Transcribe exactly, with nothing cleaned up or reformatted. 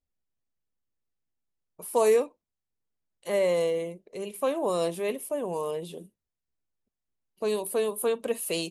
Foi o. É, ele foi um anjo, ele foi um anjo. Foi o, foi o, foi o prefeito.